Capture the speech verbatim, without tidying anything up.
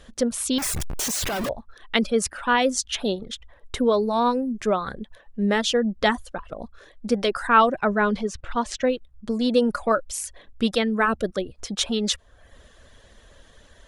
Tim ceased to struggle, and his cries changed to a long-drawn, measured death rattle. Did the crowd around his prostrate, bleeding corpse begin rapidly to change